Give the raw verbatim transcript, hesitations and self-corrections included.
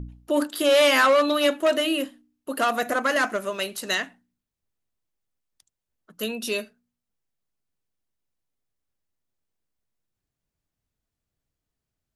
Porque ela não ia poder ir. Porque ela vai trabalhar, provavelmente, né? Entendi.